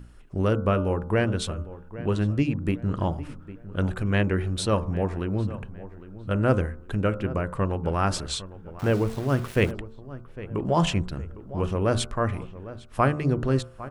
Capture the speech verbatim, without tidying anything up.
led by Lord Grandison, was indeed beaten off, and the commander himself mortally wounded. Another, conducted by Colonel Bellasis, met with a like fate, but Washington, with a less party, finding a place